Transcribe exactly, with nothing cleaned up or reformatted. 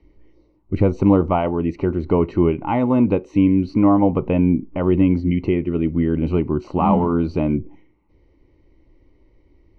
which has a similar vibe where these characters go to an island that seems normal, but then everything's mutated really weird, and there's really weird flowers, mm. and